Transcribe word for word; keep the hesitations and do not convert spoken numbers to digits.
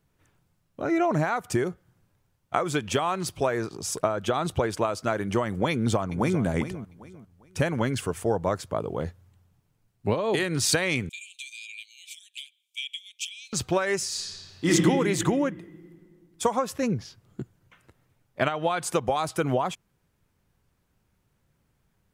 Well, you don't have to. I was at John's place, uh, John's place last night enjoying wings on wings wing on night. Wing, wing, wing. Ten wings for four bucks, by the way. Whoa. Insane. They don't do that anymore. They do at John's place. He's good. He's good. So how's things? And I watched the Boston Washington.